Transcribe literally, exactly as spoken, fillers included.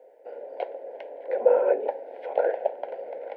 Come on, you fucker.